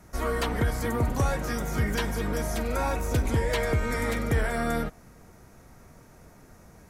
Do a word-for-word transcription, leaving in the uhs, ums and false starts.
В своем красивом платьице, где тебе семнадцать лет, меня.